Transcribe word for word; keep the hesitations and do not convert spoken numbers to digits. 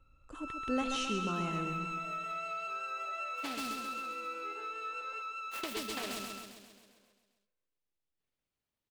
God bless you, my own.